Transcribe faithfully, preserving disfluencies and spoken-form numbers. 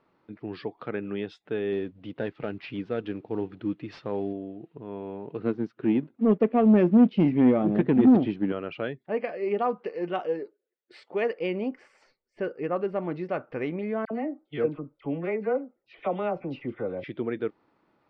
într-un joc care nu este dita franciza, gen Call of Duty sau uh, Assassin's Creed. Nu, te calmezi, nu cinci milioane. Cred că nu, nu este cinci milioane, așa-i? Adică erau, la, Square Enix erau dezamăgiți la trei milioane yep. pentru Tomb Raider și cam alea sunt cifrele. Și Tomb Raider